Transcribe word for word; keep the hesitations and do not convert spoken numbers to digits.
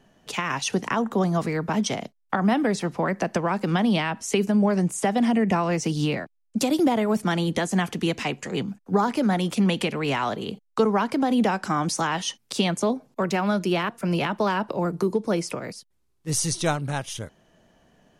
cash without going over your budget. Our members report that the Rocket Money app saved them more than seven hundred dollars a year. Getting better with money doesn't have to be a pipe dream. Rocket Money can make it a reality. Go to rocketmoney.com slash cancel or download the app from the Apple app or Google Play stores. This is John Batchelor.